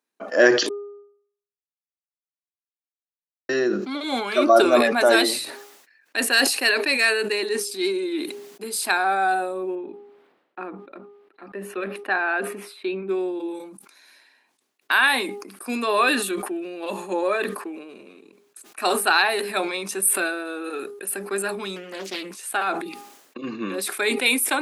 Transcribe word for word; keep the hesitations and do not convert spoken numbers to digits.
É que... Muito, mas eu, acho, mas eu acho que era a pegada deles de deixar o, a, a pessoa que tá assistindo ai, com nojo, com horror, com causar realmente essa, essa coisa ruim na gente, sabe? Uhum. Eu acho que foi intencional.